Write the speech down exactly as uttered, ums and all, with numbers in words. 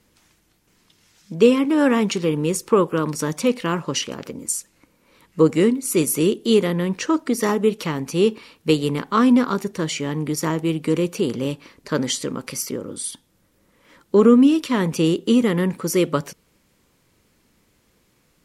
Değerli öğrencilerimiz, programımıza tekrar hoş geldiniz. Bugün sizi İran'ın çok güzel bir kenti ve yine aynı adı taşıyan güzel bir göleti ile tanıştırmak istiyoruz. Urumiye kenti İran'ın kuzeybatı